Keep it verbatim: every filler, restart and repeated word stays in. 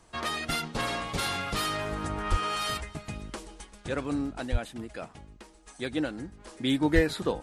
여러분 안녕하십니까? 여기는 미국의 수도